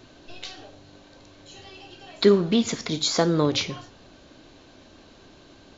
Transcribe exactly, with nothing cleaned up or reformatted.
ты убийца в три часа ночи